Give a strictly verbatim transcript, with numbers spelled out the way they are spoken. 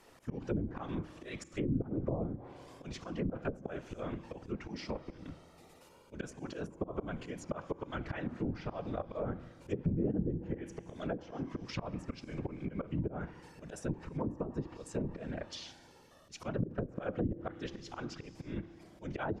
fluchte im Kampf, der extrem lang war. Und ich konnte den Verzweifler auch nur two-shotten. Und das Gute ist zwar, wenn man Kills macht, bekommt man keinen Flugschaden, aber während den Kills bekommt man halt schon Flugschaden zwischen den Runden immer wieder. Und das sind fünfundzwanzig Prozent Damage. Ich konnte mit Verzweifler hier praktisch nicht antreten. Und ja, ich